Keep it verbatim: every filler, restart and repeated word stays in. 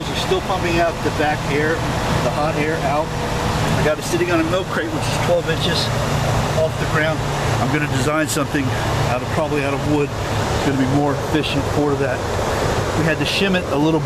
We're still pumping out the back air, the hot air out. I got it sitting on a milk crate, which is twelve inches off the ground. I'm going to design something out of probably out of wood. It's going to be more efficient for that. We had to shim it a little